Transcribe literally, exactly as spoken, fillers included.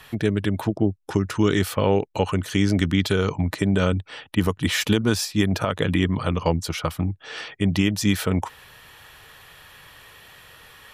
der mit dem Kuckuck-Kultur e V auch in Krisengebiete, um Kindern, die wirklich Schlimmes jeden Tag erleben, einen Raum zu schaffen, indem sie für ein